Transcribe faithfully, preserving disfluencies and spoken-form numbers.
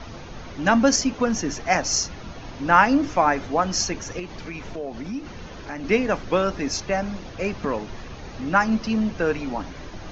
Number sequence is S nine five one six eight three four V and date of birth is ten April nineteen thirty-one.